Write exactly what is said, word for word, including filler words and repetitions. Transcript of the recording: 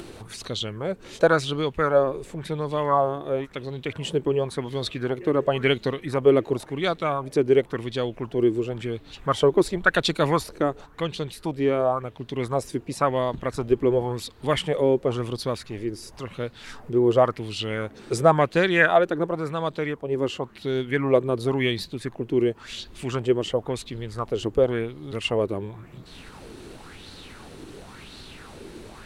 wskażemy. Teraz, żeby opera funkcjonowała, tak zwany techniczny pełniący obowiązki dyrektora, pani dyrektor Izabela Kurskuriata, wicedyrektor Wydziału Kultury w Urzędzie Marszałkowskim. Taka ciekawostka, kończąc studia na kulturoznawstwie, pisała pracę dyplomową właśnie o operze wrocławskiej, więc trochę było żartów, że zna materię, ale tak naprawdę zna materię, ponieważ od wielu lat nadzoruje instytucje kultury w Urzędzie Marszałkowskim, więc zna też opery. Zaczęła tam